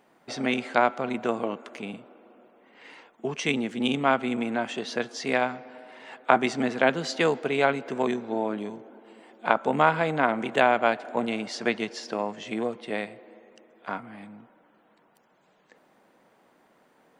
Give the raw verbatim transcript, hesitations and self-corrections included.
sme ich chápali do hĺbky. Učiň vnímavými naše srdcia, aby sme s radosťou prijali Tvoju vôľu a pomáhaj nám vydávať o nej svedectvo v živote. Amen.